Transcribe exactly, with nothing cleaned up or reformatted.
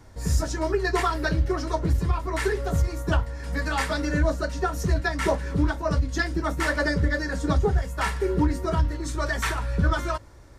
Si faceva mille domande all'incrocio dopo il semaforo, dritta a sinistra. Vedrà la bandiera rossa agitarsi nel vento, una folla di gente, una strada cadente cadere sulla sua testa. Un ristorante lì sulla destra e una sala...